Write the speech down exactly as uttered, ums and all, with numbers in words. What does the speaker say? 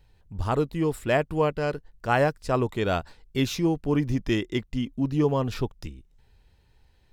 ভারতীয় flat water kayak চালকেরা এশীয় পরিধিতে একটি উদীয়মান শক্তি।